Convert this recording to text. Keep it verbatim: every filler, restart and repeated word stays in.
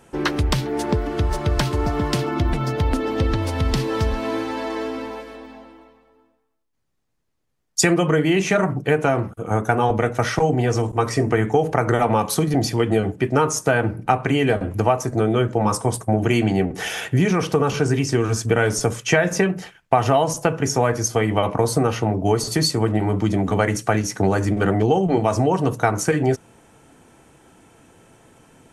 Всем добрый вечер. Это канал Breakfast Show. Меня зовут Максим Поляков. Программа «Обсудим». Сегодня пятнадцатое апреля, двадцать ноль ноль по московскому времени. Вижу, что наши зрители уже собираются в чате. Пожалуйста, присылайте свои вопросы нашему гостю. Сегодня мы будем говорить с политиком Владимиром Миловым. И, возможно, в конце несколько